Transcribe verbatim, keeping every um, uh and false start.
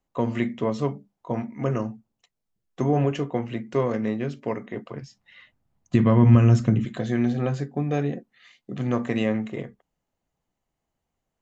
conflictuoso, con, bueno, tuvo mucho conflicto en ellos porque pues llevaba malas calificaciones en la secundaria y pues no querían que